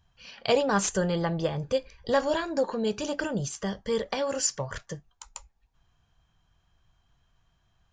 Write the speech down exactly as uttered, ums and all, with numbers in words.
È rimasto nell'ambiente lavorando come telecronista per Eurosport.